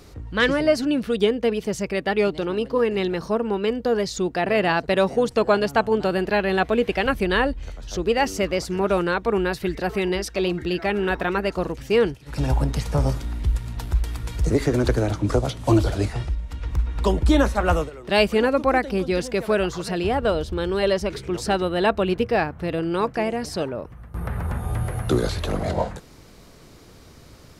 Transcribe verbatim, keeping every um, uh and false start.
Manuel es un influyente vicesecretario autonómico en el mejor momento de su carrera, pero justo cuando está a punto de entrar en la política nacional, su vida se desmorona por unas filtraciones que le implican una trama de corrupción. Que me lo cuentes todo. ¿Te dije que no te quedaras con pruebas o no te lo dije? ¿Con quién has hablado de lo... Traicionado por aquellos que fueron sus aliados, Manuel es expulsado de la política, pero no caerá solo. Tú hubieras hecho lo mismo.